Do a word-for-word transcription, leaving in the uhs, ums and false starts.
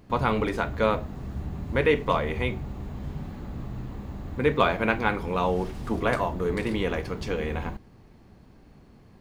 เพราะทางบริษัทก็ไม่ได้ปล่อยให้ไม่ได้ปล่อยให้พนักงานของเราถูกไล่ออกโดยไม่ได้มีอะไรชดเชยนะฮะ